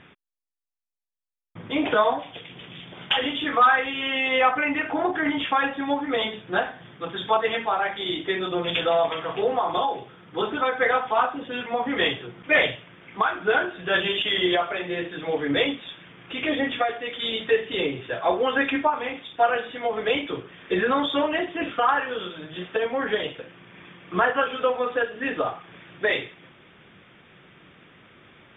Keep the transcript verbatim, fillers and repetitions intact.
Então, a gente vai aprender como que a gente faz esse movimento, né? Vocês podem reparar que, tendo o domínio da alavanca com uma mão, você vai pegar fácil esse movimento. Bem, mas antes da gente aprender esses movimentos, o que, que a gente vai ter que ter ciência? Alguns equipamentos para esse movimento, eles não são necessários de extrema urgência, mas ajudam você a deslizar. Bem,